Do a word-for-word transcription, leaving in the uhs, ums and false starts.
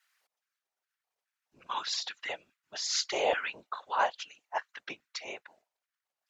Most of them were staring quietly at the big table.